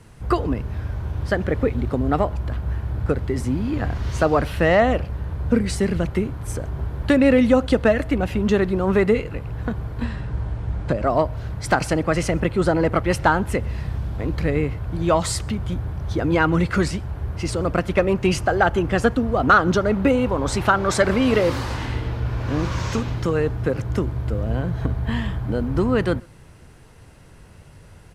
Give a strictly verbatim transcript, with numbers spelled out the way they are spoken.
Come? Sempre quelli, come una volta. Cortesia, savoir-faire, riservatezza, tenere gli occhi aperti ma fingere di non vedere. Però starsene quasi sempre chiusa nelle proprie stanze, mentre gli ospiti, chiamiamoli così, si sono praticamente installati in casa tua, mangiano e bevono, si fanno servire. Tutto e per tutto, eh? Da due do...